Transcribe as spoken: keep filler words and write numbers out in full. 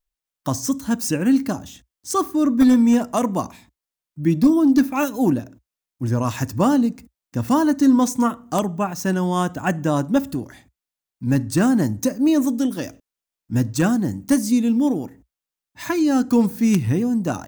قسطها بسعر الكاش صفر بالمية أرباح بدون دفعة أولى، ولراحة بالك كفالة المصنع أربع سنوات عداد مفتوح، مجانا تأمين ضد الغير، مجانا تسجيل المرور. حياكم في هيونداي.